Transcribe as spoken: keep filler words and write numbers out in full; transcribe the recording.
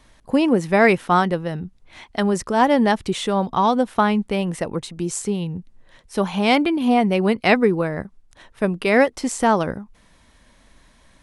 Queen was very fond of him and was glad enough to show him all the fine things that were to be seen. So hand in hand they went everywhere, from garret to cellar.